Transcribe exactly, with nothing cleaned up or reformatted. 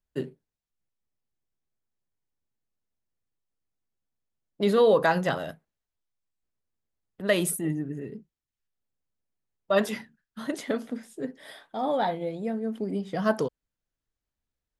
是你说我刚刚讲的类似是不是？完全完全不是。然后懒人用又不一定需要他多。